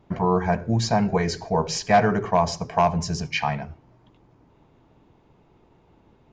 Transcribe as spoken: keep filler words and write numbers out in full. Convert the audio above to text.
Emperor had Wu Sangui's corpse scattered across the provinces of China.